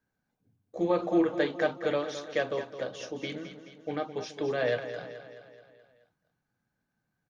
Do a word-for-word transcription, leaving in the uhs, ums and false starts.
Cua curta i cap gros que adopta, sovint, una postura erta.